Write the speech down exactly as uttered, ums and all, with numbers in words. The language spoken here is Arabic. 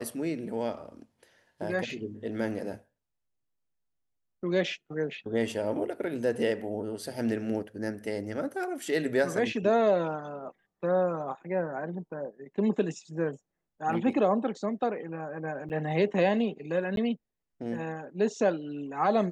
اسمه ايه اللي هو آه، توجاشي كاتب المانجا ده؟ توجاشي توجاشي ماشي، بقول لك الراجل ده تعب وصحي من الموت ونام تاني، ما تعرفش ايه اللي بيحصل توجاشي ده فيه. ده حاجه، عارف انت، قمه الاستفزاز. على بي- فكره هانتر اكس هانتر الى الى الى نهايتها، يعني اللي هي الانمي، مم. آه لسه العالم